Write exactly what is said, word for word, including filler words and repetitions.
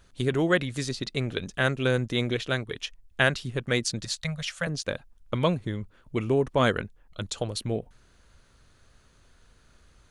He had already visited England and learned the English language, and he had made some distinguished friends there, among whom were Lord Byron and Thomas More.